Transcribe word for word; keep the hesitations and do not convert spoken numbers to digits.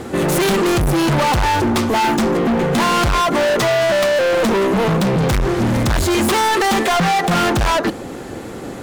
See me see wahala, I go there. She say make a